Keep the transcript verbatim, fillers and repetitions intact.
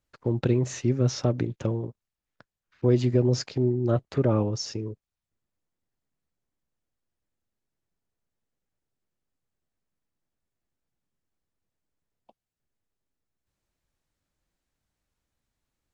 compreensiva, sabe? Então foi, digamos que natural, assim.